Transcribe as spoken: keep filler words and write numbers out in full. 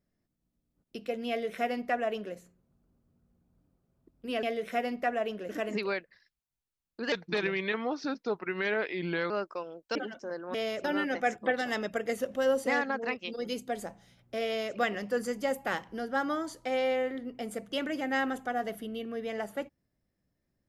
Y que ni el gerente hablar inglés. Ni el, el gerente hablar inglés. Gerente. Sí, bueno. Terminemos esto primero y luego con todo esto del mundo. Eh, no, no, no, per perdóname, porque puedo ser no, no, muy, muy dispersa. Eh, sí. Bueno, entonces ya está. Nos vamos el, en septiembre ya nada más para definir muy bien las fechas.